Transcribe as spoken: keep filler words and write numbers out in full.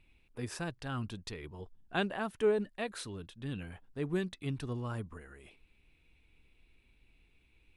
They sat down to table, and after an excellent dinner, they went into the library.